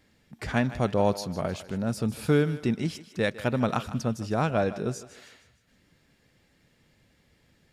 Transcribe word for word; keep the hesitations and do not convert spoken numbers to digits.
Kein Pardon zum Beispiel. Ne? So ein Film, den ich, der gerade mal achtundzwanzig Jahre alt ist,